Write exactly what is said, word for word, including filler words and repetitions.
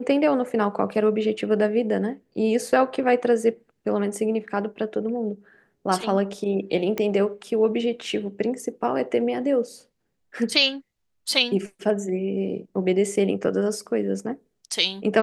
entendeu no final qual que era o objetivo da vida, né? E isso é o que vai trazer, pelo menos, significado para todo mundo. Lá Sim. fala que ele entendeu que o objetivo principal é temer a Deus Sim, sim, e fazer, obedecer em todas as coisas, né? sim. Então,